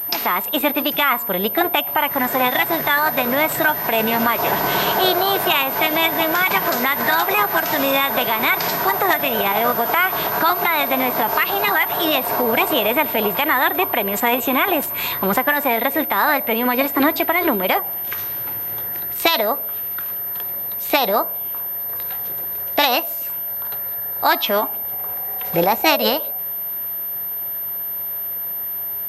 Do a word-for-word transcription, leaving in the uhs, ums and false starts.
y certificadas por el ICONTEC para conocer el resultado de nuestro premio mayor. Inicia este mes de mayo con una doble oportunidad de ganar con tu Lotería de Bogotá. Compra desde nuestra página web y descubre si eres el feliz ganador de premios adicionales. Vamos a conocer el resultado del premio mayor esta noche para el número cero, cero, tres, ocho de la serie